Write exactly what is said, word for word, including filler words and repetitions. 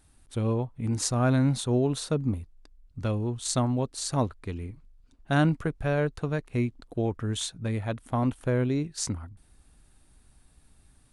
So in silence all submit, though somewhat sulkily, and prepare to vacate quarters they had found fairly snug.